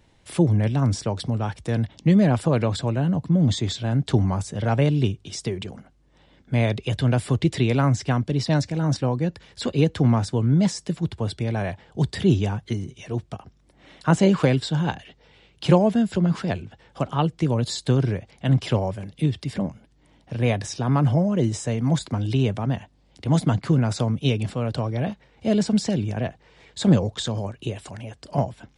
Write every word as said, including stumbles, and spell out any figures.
Forne landslagsmålvakten, numera föredragshållaren och mångsysslaren Thomas Ravelli i studion. Med etthundrafyrtiotre landskamper i svenska landslaget så är Thomas vår meste fotbollsspelare och trea i Europa. Han säger själv så här: kraven från mig själv har alltid varit större än kraven utifrån. Rädslan man har i sig måste man leva med. Det måste man kunna som egenföretagare eller som säljare, som jag också har erfarenhet av.